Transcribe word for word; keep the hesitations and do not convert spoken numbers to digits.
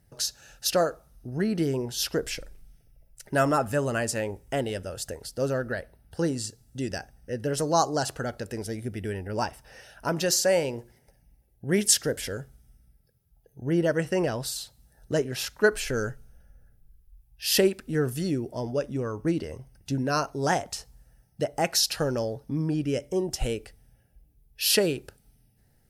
start reading scripture. Now, I'm not villainizing any of those things. Those are great. Please do that. There's a lot less productive things that you could be doing in your life. I'm just saying, read scripture, read everything else, let your scripture shape your view on what you are reading. Do not let the external media intake shape